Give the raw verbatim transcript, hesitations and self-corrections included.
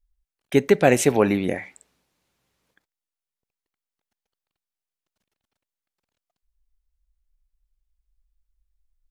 ¿Qué te parece Bolivia?